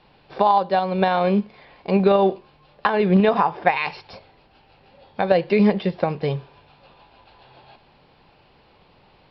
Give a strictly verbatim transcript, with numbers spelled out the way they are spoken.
fall down the mountain and go, I don't even know how fast. Maybe like three hundred something.